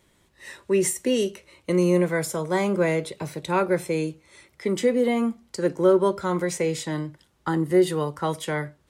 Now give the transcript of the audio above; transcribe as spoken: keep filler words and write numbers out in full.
We speak in the universal language of photography, contributing to the global conversation on visual culture.